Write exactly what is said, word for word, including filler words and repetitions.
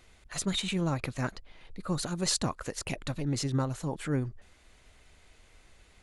As much as you like of that, because I've a stock that's kept up in Missus Mallathorpe's room.